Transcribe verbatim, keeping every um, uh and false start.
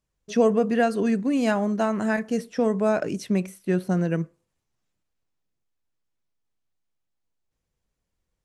Çorba biraz uygun ya, ondan herkes çorba içmek istiyor sanırım.